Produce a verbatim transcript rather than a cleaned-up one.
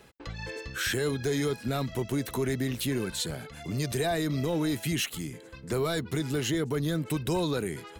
Шеф дает нам попытку реабилитироваться. Внедряем новые фишки. Давай предложи абоненту доллары.